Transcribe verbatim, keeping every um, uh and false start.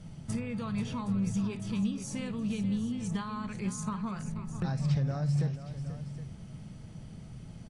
دانش آموزی تنیس روی میز در اصفهان از کلاس